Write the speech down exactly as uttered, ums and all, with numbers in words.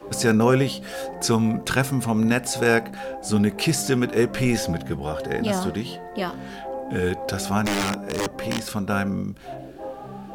Du hast ja neulich zum Treffen vom Netzwerk so eine Kiste mit L Ps mitgebracht, erinnerst ja. du dich? Ja. Äh, das waren ja L Ps von deinem